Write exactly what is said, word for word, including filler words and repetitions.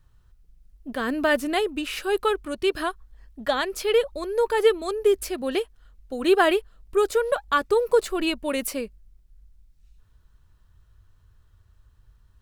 গানবাজনায় বিস্ময়কর প্রতিভা গান ছেড়ে অন্য কাজে মন দিচ্ছে বলে পরিবারে প্রচণ্ড আতঙ্ক ছড়িয়ে পড়েছে।